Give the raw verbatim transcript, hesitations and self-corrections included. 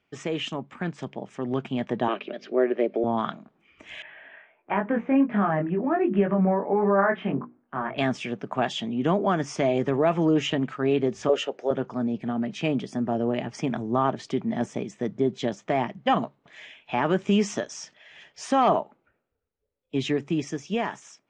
organizational principle for looking at the documents. Where do they belong? At the same time, you want to give a more overarching uh, answer to the question. You don't want to say the revolution created social, political, and economic changes. And by the way, I've seen a lot of student essays that did just that. Don't. Have a thesis. So, is your thesis yes?